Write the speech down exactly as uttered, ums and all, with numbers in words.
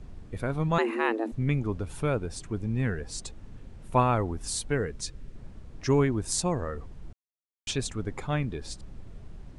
If ever my hand hath mingled the furthest with the nearest, fire with spirit, joy with sorrow, harshest with the kindest,